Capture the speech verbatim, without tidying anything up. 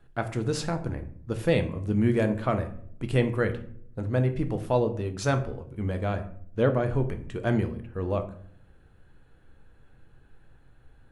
After this happening, the fame of the Mugen Kane became great, and many people followed the example of Umegaye, thereby hoping to emulate her luck.